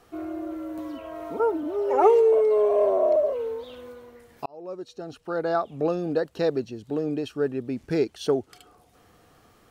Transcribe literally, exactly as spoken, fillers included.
All of it's done spread out, bloomed. That cabbage is bloomed. It's ready to be picked. So